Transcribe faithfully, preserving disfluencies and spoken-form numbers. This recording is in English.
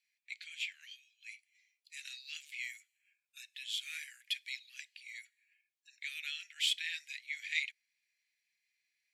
because you're holy, and I love you. I desire to be like you. And God, I understand that you hate